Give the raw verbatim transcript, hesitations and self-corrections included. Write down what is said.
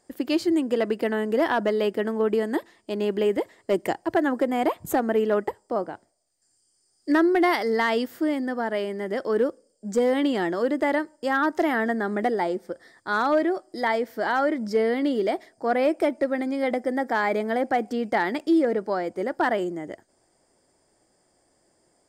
Notification നിങ്ങൾക്ക് ലഭിക്കണമെങ്കിൽ ആ ബെല്ലൈക്കണും കൂടി ഒന്ന് എനേബിൾ ചെയ്ത് വെക്കുക. അപ്പോൾ നമുക്ക് നേരെ സമ്മറിയിലോട്ട് പോകാം. നമ്മുടെ ലൈഫ് എന്ന് പറയുന്നത് ഒരു ജേണിയാണ്, ഒരു തരം യാത്രയാണ് നമ്മുടെ ലൈഫ്. ആ ഒരു ലൈഫ് ആ ഒരു ജേണിയിൽ കുറേ കെട്ടുപിണഞ്ഞ് കിടക്കുന്ന കാര്യങ്ങളെ പറ്റിയിട്ടാണ് ഈ ഒരു പോയത്തിൽ പറയുന്നത്.